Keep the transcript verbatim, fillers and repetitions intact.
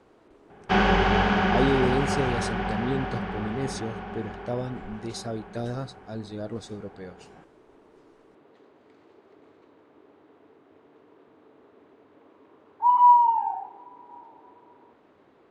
Hay evidencia de asentamientos polinesios, pero estaban deshabitadas al llegar los europeos.